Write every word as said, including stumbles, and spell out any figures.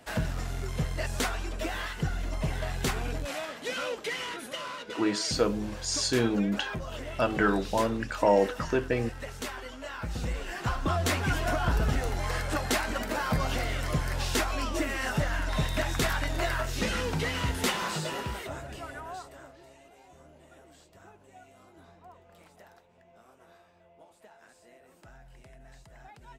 We subsumed under one called clipping.